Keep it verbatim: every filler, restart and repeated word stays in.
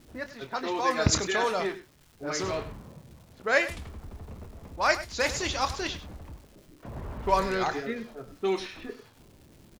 vierzig, kann ich bauen als Controller. Oh mein Gott. Spray? White? sechzig, achtzig? zweihundert. So shit.